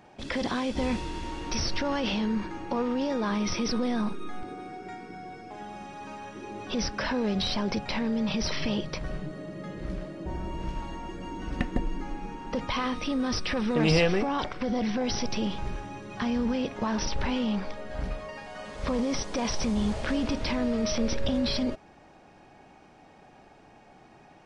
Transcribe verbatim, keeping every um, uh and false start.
It could either destroy him or realize his will. His courage shall determine his fate. The path he must traverse, fraught with adversity, I await whilst praying. For this destiny predetermined since ancient